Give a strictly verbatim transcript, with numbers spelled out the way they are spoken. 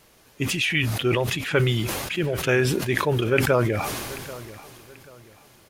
est issu de l'antique famille piémontaise des comtes de Valperga.